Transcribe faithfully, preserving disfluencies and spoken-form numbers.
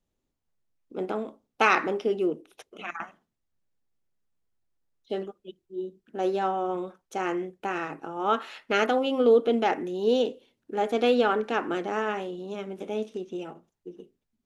มันต้อง ตราดมันคืออยู่ สุดท้าย ชลบุรี ระยอง จันทร์ ตราด อ๋อ น้าต้องวิ่ง route เป็นแบบนี้ แล้วจะได้ย้อนกลับมาได้ อย่างเงี้ย มันจะได้ทีเดียว อือฮึ